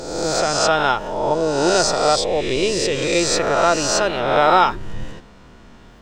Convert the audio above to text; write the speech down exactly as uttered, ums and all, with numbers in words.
Sana, una sa class O, being sa Education Secretary sa Niagara.